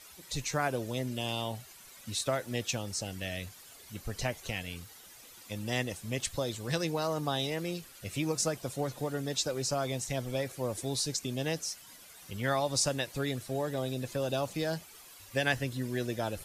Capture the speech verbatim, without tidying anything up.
to try to win now. You start Mitch on Sunday. You protect Kenny. And then if Mitch plays really well in Miami, if he looks like the fourth quarter Mitch that we saw against Tampa Bay for a full sixty minutes, and you're all of a sudden at three and four going into Philadelphia, then I think you really got to